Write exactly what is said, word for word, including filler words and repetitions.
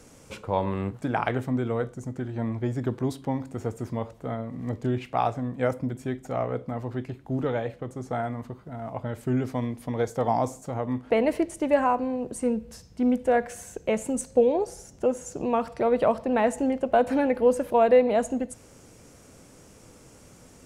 kommen. Die Lage von den Leuten ist natürlich ein riesiger Pluspunkt. Das heißt, es macht äh, natürlich Spaß, im ersten Bezirk zu arbeiten, einfach wirklich gut erreichbar zu sein, einfach äh, auch eine Fülle von, von Restaurants zu haben. Benefits, die wir haben, sind die Mittagsessensbons. Das macht, glaube ich, auch den meisten Mitarbeitern eine große Freude im ersten Bezirk.